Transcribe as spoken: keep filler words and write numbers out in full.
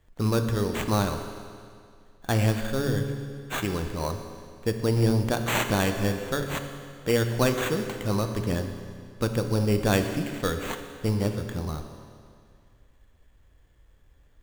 The mud turtle smiled. "I have heard," she went on, "that when young ducks dive head first, they are quite sure to come up again, but that when they dive feet first, they never come up."